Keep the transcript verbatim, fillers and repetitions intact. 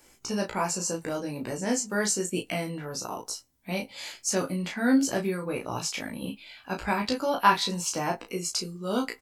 to the process of building a business versus the end result, right? So in terms of your weight loss journey, a practical action step is to look